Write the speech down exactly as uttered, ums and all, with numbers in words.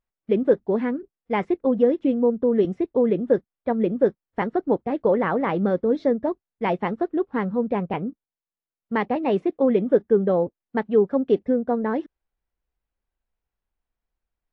Lĩnh vực của hắn là xích u giới chuyên môn tu luyện xích u lĩnh vực, trong lĩnh vực, phản phất một cái cổ lão lại mờ tối sơn cốc, lại phản phất lúc hoàng hôn tràn cảnh. Mà cái này xích u lĩnh vực cường độ, mặc dù không kịp thương con nói